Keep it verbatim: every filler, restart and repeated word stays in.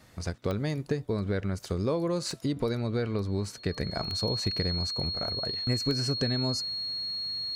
Actualmente podemos ver nuestros logros y podemos ver los boosts que tengamos o si queremos comprar, vaya. Después de eso tenemos